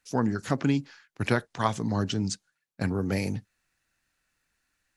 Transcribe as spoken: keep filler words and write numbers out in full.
form your company, protect profit margins, and remain